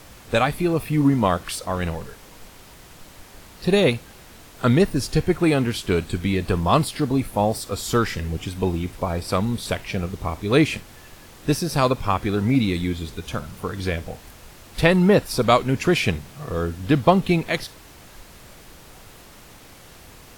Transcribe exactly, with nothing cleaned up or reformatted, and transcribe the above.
that I feel a few remarks are in order. Today, a myth is typically understood to be a demonstrably false assertion which is believed by some section of the population. This is how the popular media uses the term. For example, ten myths about nutrition, or debunking ex-